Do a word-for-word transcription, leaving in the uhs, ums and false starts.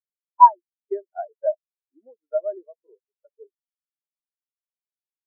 Ай, Кен Ай, да. Ему задавали вопросы такой.